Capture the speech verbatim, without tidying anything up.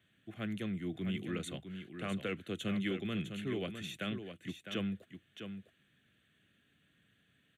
환경 요금이 환경 올라서 요금이 다음 달부터 전기요금은 킬로와트 시당 육 점 구